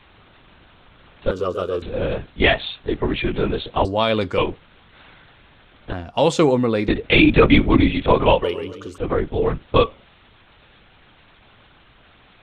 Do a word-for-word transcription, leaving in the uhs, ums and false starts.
Turns out that uh, yes, they probably should have done this a while ago. Uh, also unrelated, A E W, we'll usually talk about ratings because they're very boring, but